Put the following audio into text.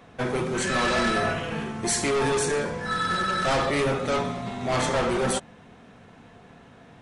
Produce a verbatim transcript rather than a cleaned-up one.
कोई पूछने वाला नहीं है। इसकी वजह से काफी हद तक माशरा बिगड़